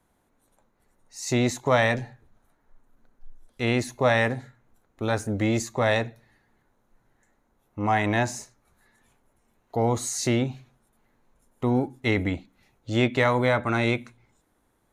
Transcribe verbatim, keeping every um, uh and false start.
C square A square plus B square minus cos C to A B. ये क्या हो गया अपना एक